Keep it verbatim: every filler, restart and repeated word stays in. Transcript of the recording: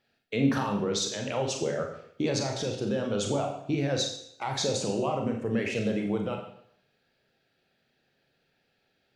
in Congress and elsewhere, he has access to them as well. He has access to a lot of information that he would not